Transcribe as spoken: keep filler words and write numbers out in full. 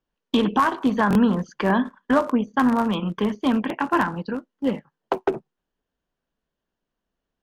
Il Partizan Minsk lo acquista nuovamente sempre a parametro zero.